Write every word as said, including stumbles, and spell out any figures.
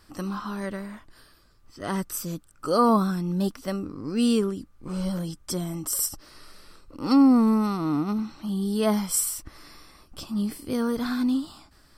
them harder. That's it. Go on. Make them really, really dense. Mmm. Yes. Can you feel it, honey?